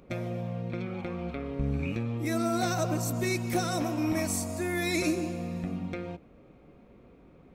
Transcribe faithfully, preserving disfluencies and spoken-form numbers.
Your love has become a mystery.